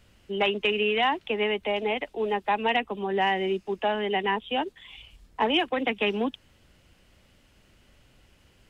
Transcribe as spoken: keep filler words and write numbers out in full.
la integridad que debe tener una Cámara como la de Diputados de la Nación, habida cuenta que hay muchos